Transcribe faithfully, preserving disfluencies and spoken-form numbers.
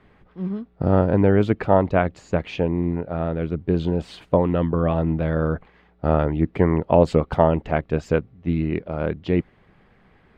Mm-hmm. Uh, and there is a contact section. Uh, there's a business phone number on there. Um, you can also contact us at the uh, J